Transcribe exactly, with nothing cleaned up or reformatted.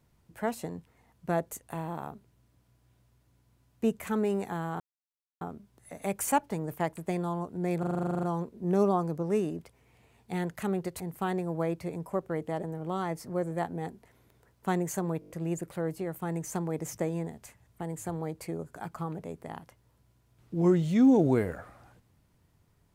depression, but uh, becoming, uh, uh, accepting the fact that they no, they no, no longer believed, and coming to and finding a way to incorporate that in their lives, whether that meant finding some way to leave the clergy or finding some way to stay in it, finding some way to accommodate that. Were you aware